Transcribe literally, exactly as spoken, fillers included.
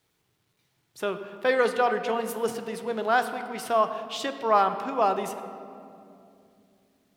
So Pharaoh's daughter joins the list of these women. Last week we saw Shiphrah and Puah, these